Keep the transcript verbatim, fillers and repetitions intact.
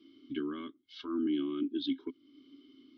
Dirac fermion is equivalent